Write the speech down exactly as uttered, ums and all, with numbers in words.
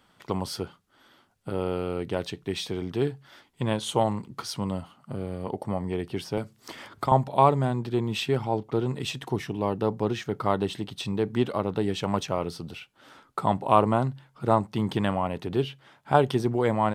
açıklaması e, gerçekleştirildi. Yine son kısmını e, okumam gerekirse. Camp Armen direnişi halkların eşit koşullarda barış ve kardeşlik içinde bir arada yaşama çağrısıdır. Camp Armen, Hrant Dink'in emanetidir. Herkesi bu emanet